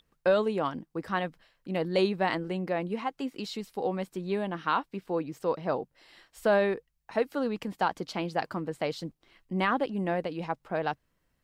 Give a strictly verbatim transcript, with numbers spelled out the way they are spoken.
early on, we kind of, you know, lever and linger, and you had these issues for almost a year and a half before you sought help. So hopefully we can start to change that conversation. Now that you know that you have prolapse,